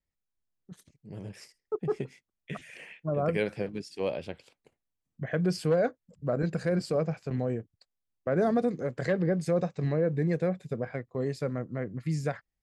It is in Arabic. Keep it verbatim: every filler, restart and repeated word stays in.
انا انت بعد كده بتحب السواقة شكلك. بحب السواقه. بعدين تخيل السواقه تحت الميه. بعدين عامه تخيل بجد سواقه تحت الميه، الدنيا تحت تبقى حاجه كويسه، ما ما- مفيش زحمه.